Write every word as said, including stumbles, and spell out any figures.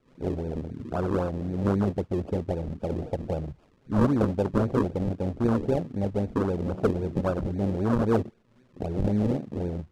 eh, algo muy, muy perjudicial para, para los cercanos. Y la importancia de tener conciencia, no tan solo de nosotros de tomar el mundo de una vez al año, eh,